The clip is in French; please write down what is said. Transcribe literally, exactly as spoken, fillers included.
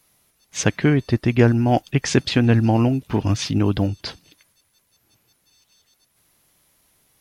Sa queue était également exceptionnellement longue pour un cynodonte.